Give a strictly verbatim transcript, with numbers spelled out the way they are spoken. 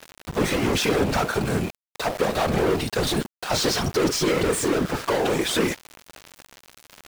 或许有些人他可能他表达没有问题，但是他市场对企业的资源不够，对，所以